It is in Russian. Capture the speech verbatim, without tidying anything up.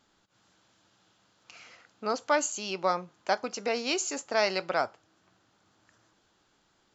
ну спасибо так у тебя есть сестра или брат